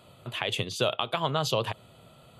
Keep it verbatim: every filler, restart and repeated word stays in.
跆拳社，然后刚好那时候跆